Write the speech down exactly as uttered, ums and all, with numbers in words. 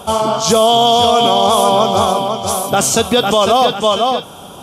جانانم. دست بیاد بالا.